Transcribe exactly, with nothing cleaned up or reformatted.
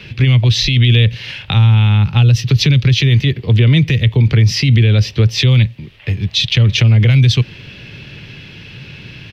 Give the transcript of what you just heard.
prima possibile a, alla situazione precedente. Ovviamente è comprensibile la situazione, c'è, c'è una grande so-